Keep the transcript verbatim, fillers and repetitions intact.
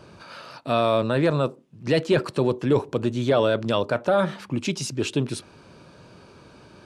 Наверное, для тех, кто вот лег под одеяло и обнял кота, включите себе что-нибудь из